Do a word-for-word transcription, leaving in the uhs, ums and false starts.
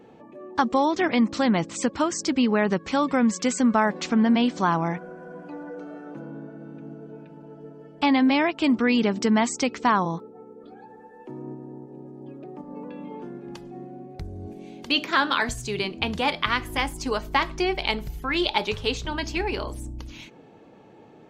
A boulder in Plymouth supposed to be where the Pilgrims disembarked from the Mayflower. An American breed of domestic fowl. Become our student and get access to effective and free educational materials.